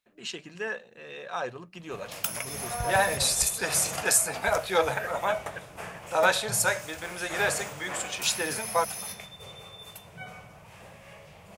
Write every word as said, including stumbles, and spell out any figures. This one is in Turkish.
Bir şekilde e, ayrılıp gidiyorlar. Bunu yani stres, streslerini atıyorlar ama dalaşırsak, birbirimize girersek büyük suç işlerizin farklı.